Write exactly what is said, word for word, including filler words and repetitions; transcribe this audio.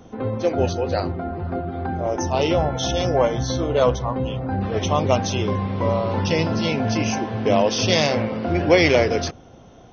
中国所长，呃，采用纤维塑料产品的传感器和先进技术，表现未来的